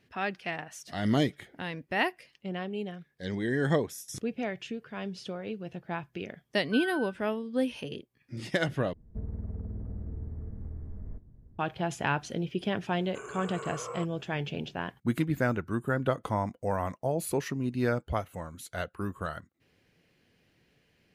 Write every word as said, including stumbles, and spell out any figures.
podcast. I'm Mike. I'm Beck. And I'm Nina. And we're your hosts. We pair a true crime story with a craft beer that Nina will probably hate. Yeah, probably. Podcast apps, and if you can't find it, contact us and we'll try and change that. We can be found at brew crime dot com or on all social media platforms at Brew Crime.